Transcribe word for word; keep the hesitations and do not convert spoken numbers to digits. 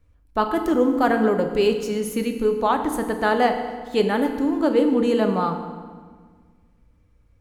பக்கத்து ரூம்காரங்களோட பேச்சு, சிரிப்பு, பாட்டு சத்தத்தால என்னால தூங்கவே முடியலம்மா.